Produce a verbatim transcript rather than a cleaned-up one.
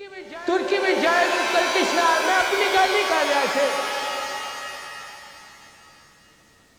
तुर्की में जाए कल के शहर में अपनी गाली कर रहे थे।